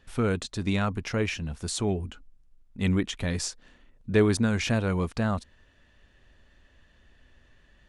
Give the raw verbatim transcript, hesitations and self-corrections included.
referred to the arbitration of the sword, in which case there was no shadow of doubt